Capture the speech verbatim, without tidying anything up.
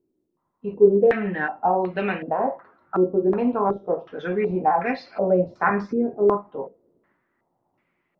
I condemna el demandat al pagament de les costes originades a la instància elector.